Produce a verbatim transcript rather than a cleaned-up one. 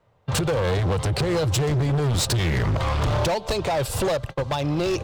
Today with the K F J B News Team. Don't think I flipped, but my, na